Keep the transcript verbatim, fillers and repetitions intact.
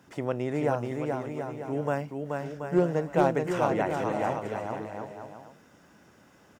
พิมพ์วันนี้หรือยังนี้หรือยังรู้ไหมรู้ไหมเรื่องนั้นกลายเป็นข่าวใหญ่ไปแล้ว